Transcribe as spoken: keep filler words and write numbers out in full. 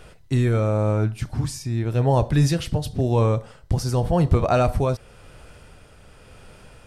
Et euh, du coup, c'est vraiment un plaisir, je pense, pour, euh, pour ces enfants. Ils peuvent à la fois